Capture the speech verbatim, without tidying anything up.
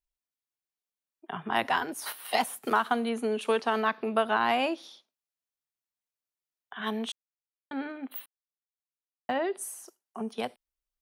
Nochmal ganz fest machen, diesen Schulter-Nackenbereich. Anspannen, Hals und jetzt